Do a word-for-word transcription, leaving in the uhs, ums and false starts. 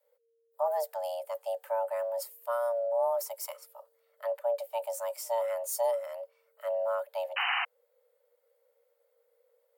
Others believe that the program was far more successful and point to figures like Sirhan Sirhan and Mark David.